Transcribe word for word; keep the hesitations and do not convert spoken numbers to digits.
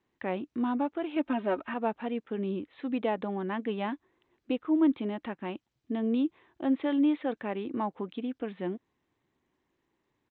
थाखाय माबाफोर हेफाजाब हाबाफारिफोरनि सुबिदा दङ ना गैया, बेखौ मोनथिनो थाखाय नोंनि ओनसोलनि सोरखारि मावख'गिरिफोरजों